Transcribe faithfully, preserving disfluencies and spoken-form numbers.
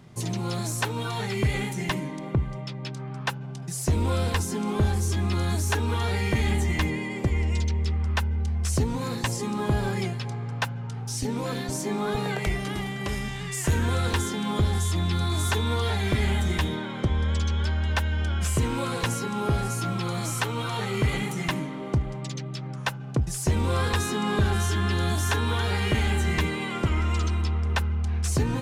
C'est moi, c'est moi, Yeti. C'est moi, c'est moi, c'est moi, c'est moi, Yeti. C'est moi, c'est moi, c'est moi, c'est moi, c'est moi, c'est moi, c'est moi, c'est moi, Yeti. C'est moi, c'est moi, c'est moi, c'est moi, Yeti. C'est moi, c'est moi, c'est moi, c'est moi, Yeti. C'est moi,